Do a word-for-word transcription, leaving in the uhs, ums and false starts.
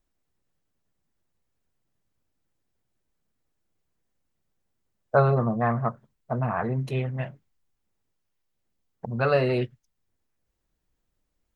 เออเหมือนกันครับปัญหาเล่นเกมเนี่ยผมก็เลย